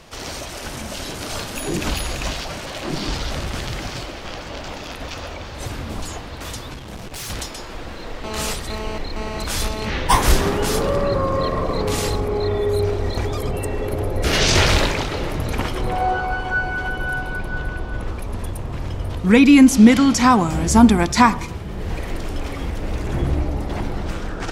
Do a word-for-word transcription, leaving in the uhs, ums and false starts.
Radiant's middle tower is under attack.